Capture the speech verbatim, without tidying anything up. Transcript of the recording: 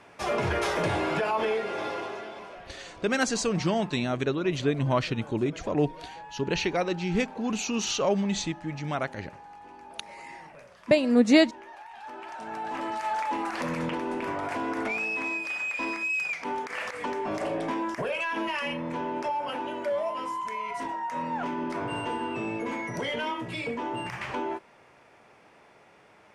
Também na sessão de ontem, a vereadora Edilene Rocha Nicolete falou sobre a chegada de recursos ao município de Maracajá. Bem, no dia de...